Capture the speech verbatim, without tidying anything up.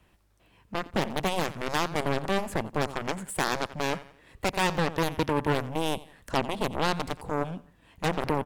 มักผมไม่ได้อยากมีเล่าไปรู้เรื่องส่วนตัวของนักศึกษาหรอกนะแต่การโดดเรียนไปดูดวงนี่เขาไม่เห็นว่ามันจะคุ้มแล้วมาดู